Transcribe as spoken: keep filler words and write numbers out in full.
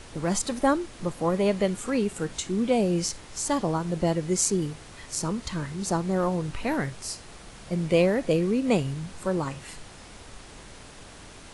The rest of them, before they have been free for two days, settle on the bed of the sea, sometimes on their own parents, and there they remain for life.